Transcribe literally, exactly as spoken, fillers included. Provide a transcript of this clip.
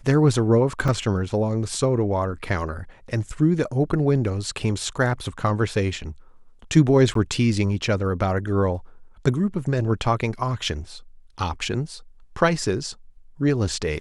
There was a row of customers along the soda water counter, and through the open windows came scraps of conversation. Two boys were teasing each other about a girl. A group of men were talking auctions, options, prices, real estate.